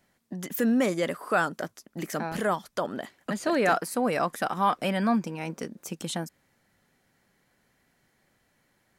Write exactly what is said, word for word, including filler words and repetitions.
för mig är det skönt att liksom ja. prata om det. Men så är jag, så är jag också. Ha, är det någonting jag inte tycker känns